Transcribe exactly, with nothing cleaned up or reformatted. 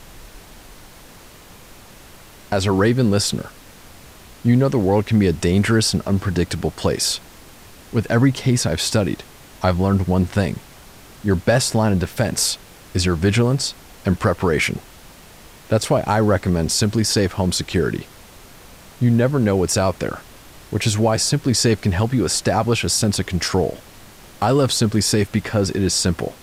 As a Raven listener, you know the world can be a dangerous and unpredictable place. With every case I've studied, I've learned one thing. Your best line of defense is your vigilance and preparation. That's why I recommend SimpliSafe Home Security. You never know what's out there, which is why SimpliSafe can help you establish a sense of control. I love SimpliSafe because it is simple.